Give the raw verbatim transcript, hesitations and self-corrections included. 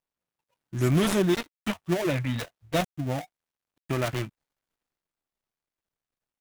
Le mausolée surplombe la ville d'Assouan sur la rive.